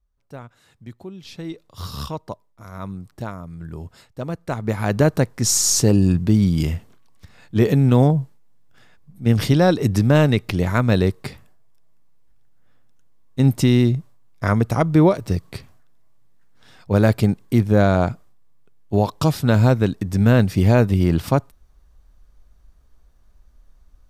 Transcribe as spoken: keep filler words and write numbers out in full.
بكل شيء خطأ عم تعمله، تمتع بعاداتك السلبية، لأنه من خلال إدمانك لعملك أنت عم تعبي وقتك. ولكن إذا وقفنا هذا الإدمان في هذه الفترة